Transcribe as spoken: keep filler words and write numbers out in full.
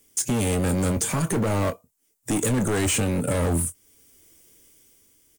scheme, and then talk about the integration of